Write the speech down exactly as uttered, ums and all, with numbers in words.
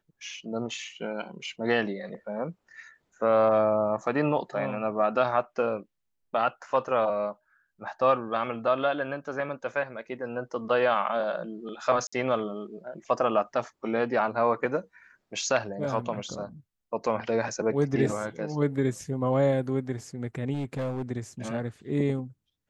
مش ده مش مش مجالي يعني، فاهم. ف... فدي النقطة يعني. اه. أنا بعدها حتى قعدت فترة محتار بعمل ده ولا لا، لأن أنت زي ما أنت فاهم أكيد إن أنت تضيع آه، الخمس سنين ولا الفترة اللي قعدتها في الكلية دي على الهوا كده مش سهلة يعني، خطوة مش فاهمك سهلة، اه. خطوة محتاجة حسابات كتير وادرس وهكذا. وادرس في مواد، وادرس في ميكانيكا، وادرس مش مم. عارف ايه.